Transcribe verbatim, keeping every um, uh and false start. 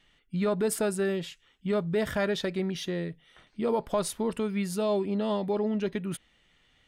یا بسازش یا بخرش اگه میشه، یا با پاسپورت و ویزا و اینا برو اونجا که دوست.